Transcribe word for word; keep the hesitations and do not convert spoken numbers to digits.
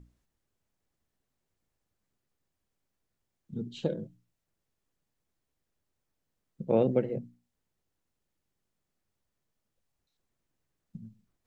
अच्छा। बहुत बढ़िया।